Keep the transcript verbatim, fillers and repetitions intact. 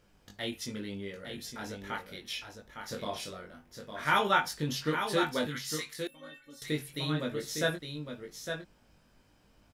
eighty million euros eighty as a package as a package to Barcelona. To Barcelona. How that's constructed, How that's whether constructed, it's fifteen, whether it's seventeen, whether it's seven.